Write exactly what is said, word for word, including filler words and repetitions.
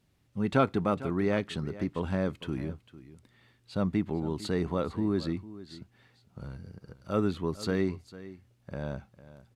We talked about the reaction that people have to you. Some people will say, "What? Who is he?" Uh, others will say, uh,